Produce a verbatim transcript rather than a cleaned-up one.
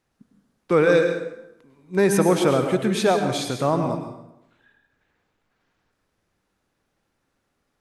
Böyle neyse boş ver abi. Kötü bir şey yapmış işte, tamam mı?